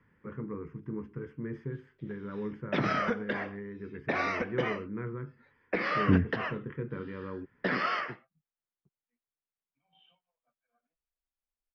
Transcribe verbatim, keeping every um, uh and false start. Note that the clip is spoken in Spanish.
por ejemplo, de los últimos tres meses de la bolsa de, yo que sé, de Nueva York o el Nasdaq, pues esa estrategia te habría dado